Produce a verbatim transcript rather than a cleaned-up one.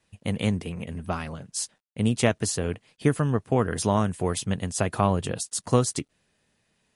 and ending in violence. In each episode, hear from reporters, law enforcement, and psychologists close to